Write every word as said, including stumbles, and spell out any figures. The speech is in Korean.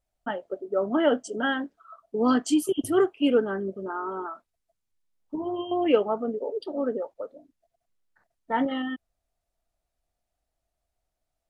했거든. 영화였지만 와 지진이 저렇게 일어나는구나. 그 영화 본 지가 엄청 오래되었거든. 나는